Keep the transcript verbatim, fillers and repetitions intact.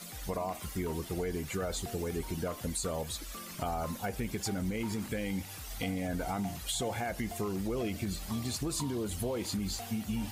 but off the field with the way they dress, with the way they conduct themselves. Um, I think it's an amazing thing, and I'm so happy for Willie because you just listen to his voice, and he's he, he